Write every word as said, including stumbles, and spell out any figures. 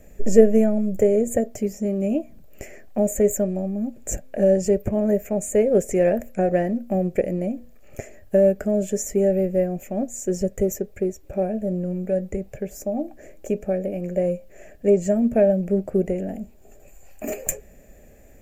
Je viens aux États-Unis en ce moment. Euh, je prends le français au C R F à Rennes, en Bretagne. Euh, quand je suis arrivée en France, j'étais surprise par le nombre de personnes qui parlaient anglais. Les gens parlent beaucoup de langues.